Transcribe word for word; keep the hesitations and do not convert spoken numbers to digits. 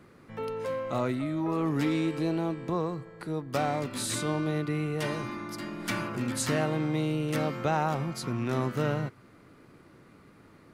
Or you were reading a book about some idiot and telling me about another.